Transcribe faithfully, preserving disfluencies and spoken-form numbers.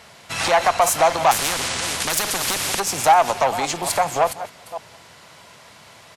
que é a capacidade do Barreiro, mas é porque precisava, talvez, de buscar votos.